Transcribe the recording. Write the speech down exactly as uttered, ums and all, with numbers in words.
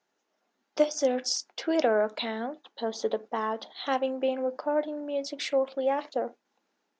Desert's Twitter account posted about having been recording music shortly after.